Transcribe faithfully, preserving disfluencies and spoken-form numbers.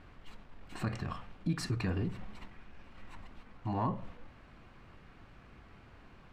facteur x au carré moins